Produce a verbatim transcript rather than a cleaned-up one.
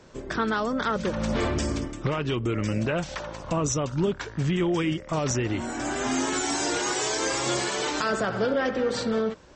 Kanalın adı. Radyo bölümünde Azadlık V O A Azeri. Azadlık Radyosu'nu